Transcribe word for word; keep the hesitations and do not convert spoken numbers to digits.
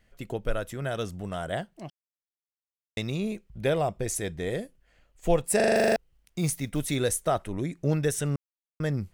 operațiunea Răzbunarea, veni de la P S D forțe instituțiile statului, unde sunt oameni